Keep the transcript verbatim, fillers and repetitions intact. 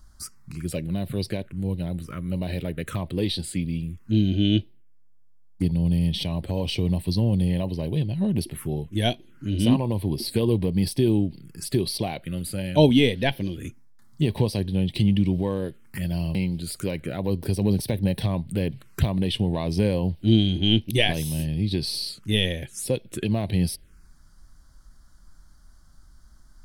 Because like when I first got to Morgan, I was I remember I had like that compilation C D. Mm-hmm. Getting on there, and Sean Paul showing off was on there, and I was like, wait a minute, I heard this before. Yeah. Mm-hmm. So I don't know if it was filler, but I mean, still, still slap. You know what I'm saying? Oh yeah, definitely. Yeah, of course. Like, you know, can you do the work? And um, just like I was, because I wasn't expecting that comp that combination with Rozelle. Mm-hmm. Yes. Like, man, he just yeah. Such, in my opinion.